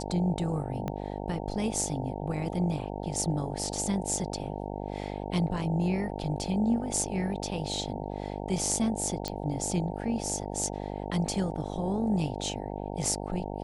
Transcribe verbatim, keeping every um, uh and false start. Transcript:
most enduring by placing it where the neck is most sensitive, and by mere continuous irritation, this sensitiveness increases until the whole nature is quick